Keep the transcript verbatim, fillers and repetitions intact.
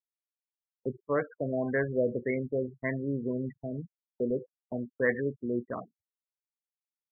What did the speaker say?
Its first commanders were the painters Henry Wyndham Phillips and Frederick Layton.